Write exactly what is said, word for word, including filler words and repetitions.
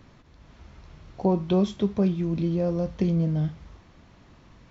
код доступа юлия латынина